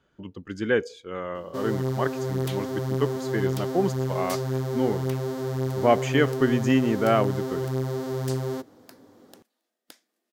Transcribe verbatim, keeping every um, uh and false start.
будут определять э, рынок маркетинга, может быть, не только в сфере знакомств, а ну, вообще в поведении, да, аудитории.